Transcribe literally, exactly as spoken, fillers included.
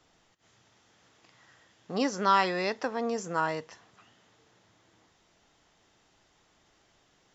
Не знаю, этого не знает.